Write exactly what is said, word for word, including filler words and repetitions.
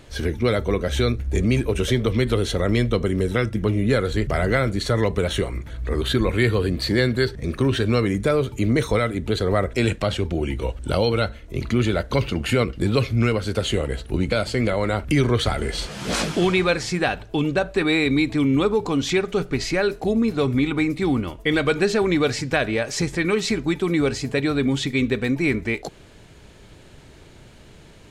Se efectúa la colocación de mil ochocientos metros de cerramiento perimetral tipo New Jersey para garantizar la operación, reducir los riesgos de incidentes en cruces no habilitados y mejorar y preservar el espacio público. La obra incluye la construcción de dos nuevas estaciones, ubicadas en Gaona y Rosales. Universidad. UNDAP T V emite un nuevo concierto especial CUMI dos mil veintiuno. En la pantalla universitaria se estrenó el Circuito Universitario de Música Independiente,